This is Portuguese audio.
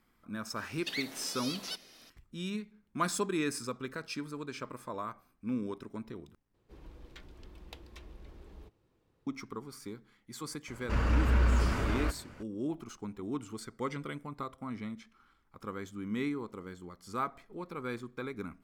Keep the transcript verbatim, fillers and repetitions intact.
nessa repetição, e mas sobre esses aplicativos eu vou deixar para falar num outro conteúdo. Útil para você, e se você tiver dúvidas sobre esse ou outros conteúdos, você pode entrar em contato com a gente através do e-mail, através do WhatsApp ou através do Telegram.